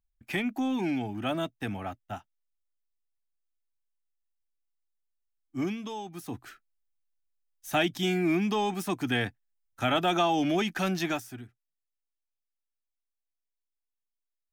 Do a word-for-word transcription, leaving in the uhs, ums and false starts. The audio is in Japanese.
健康運を占ってもらった。運動不足。最近運動不足で体が重い感じがする。